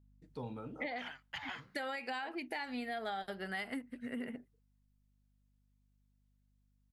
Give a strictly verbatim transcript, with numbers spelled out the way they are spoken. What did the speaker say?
Toma, não. Toma igual a vitamina logo, né?